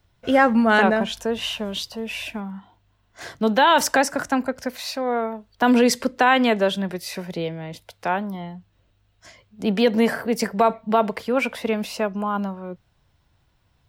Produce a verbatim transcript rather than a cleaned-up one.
И обмана. Так, а что еще? Что еще? Ну да, в сказках там как-то все. Там же испытания должны быть все время. Испытания. И бедных этих баб- бабок-ежек все время все обманывают.